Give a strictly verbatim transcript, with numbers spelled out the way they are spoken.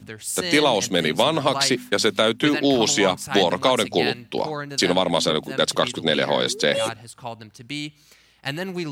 tilaus meni vanhaksi ja se täytyy uusia vuorokauden kuluttua. Siinä on varmaan se kaksikymmentäneljä H S C.